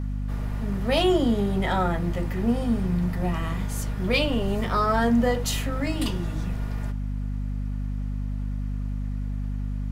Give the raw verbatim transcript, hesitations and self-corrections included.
Rain on the green grass, rain on the tree.